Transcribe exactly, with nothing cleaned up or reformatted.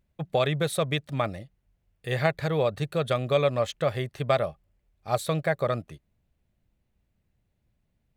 ପରିବେଶବିତ୍‌ମାନେ ଏହାଠାରୁ ଅଧିକ ଜଙ୍ଗଲ ନଷ୍ଟ ହେଇଥିବାର ଆଶଙ୍କା କରନ୍ତି ।